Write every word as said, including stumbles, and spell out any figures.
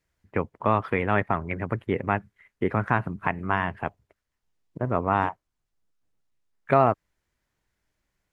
จบก็เคยเล่าให้ฟังเหมือนกันครับว่าเกรดว่าเกรดค่อนข้างสำคัญมากครับแล้วแบบว่าก็